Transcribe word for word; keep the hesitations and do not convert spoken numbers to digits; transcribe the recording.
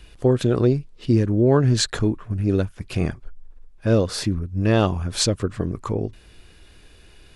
Fortunately, he had worn his coat when he left the camp, else he would now have suffered from the cold.